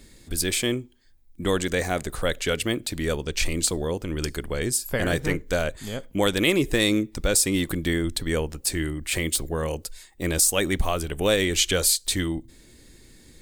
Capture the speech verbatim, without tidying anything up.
position, nor do they have the correct judgment to be able to change the world in really good ways. Fair. And I think that yep. more than anything, the best thing you can do to be able to, to change the world in a slightly positive way is just to